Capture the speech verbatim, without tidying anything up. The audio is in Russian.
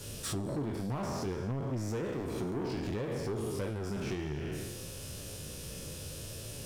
уходит в массы, но из-за этого все больше теряет свое социальное значение.